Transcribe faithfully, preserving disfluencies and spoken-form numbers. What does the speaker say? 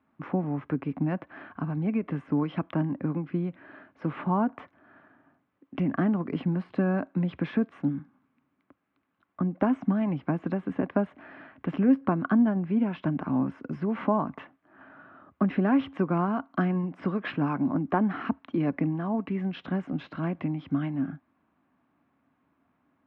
Vorwurf begegnet. Aber mir geht es so, ich habe dann irgendwie sofort den Eindruck, ich müsste mich beschützen. Und das meine ich, weißt du, das ist etwas, das löst beim anderen Widerstand aus, sofort. Und vielleicht sogar ein Zurückschlagen. Und dann habt ihr genau diesen Stress und Streit, den ich meine.